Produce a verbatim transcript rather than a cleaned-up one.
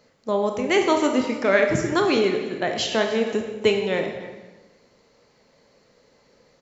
normal thing. That's not so difficult, right? Because now we like struggling to think, right?